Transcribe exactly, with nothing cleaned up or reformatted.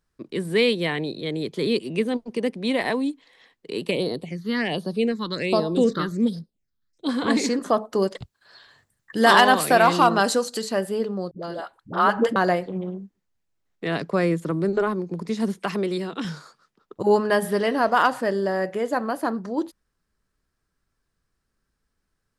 ازاي يعني يعني تلاقيه جزم كده كبيرة قوي، ك- تحسيها سفينة فضائية مش فطوطة، جزمة. ماشيين ايوه. فطوطة. لا انا اه بصراحة يعني. ما شفتش هذه الموضة، لا عدت عليا. مم. يا كويس، ربنا رحمك، ما كنتيش هتستحمليها. ومنزلينها بقى في الجزم مثلا بوت